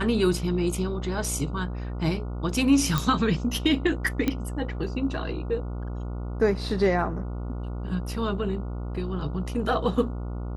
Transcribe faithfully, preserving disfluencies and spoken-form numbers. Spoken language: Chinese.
你有钱没钱，我只要喜欢，哎，我今天喜欢，明天可以再重新找一个。对，是这样的。啊，千万不能给我老公听到哦。